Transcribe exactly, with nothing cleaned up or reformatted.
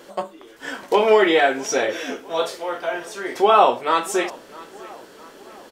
What more do you have to say? What's four times three? Twelve, not six.